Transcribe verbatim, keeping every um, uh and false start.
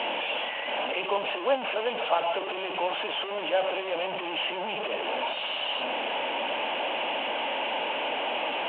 è conseguenza del fatto che le cose sono già previamente distribuite.